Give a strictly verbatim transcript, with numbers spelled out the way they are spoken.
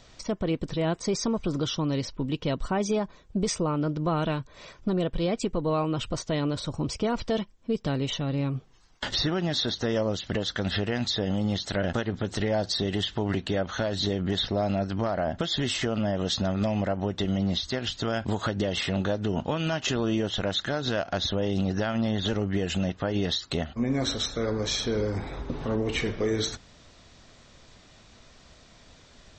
по репатриации самопровозглашенной республики Абхазия Беслана Дбара. На мероприятии побывал наш постоянный сухумский автор Виталий Шария. Сегодня состоялась пресс-конференция министра по репатриации Республики Абхазия Беслана Дбара, посвященная в основном работе министерства в уходящем году. Он начал ее с рассказа о своей недавней зарубежной поездке. У меня состоялась рабочая поездка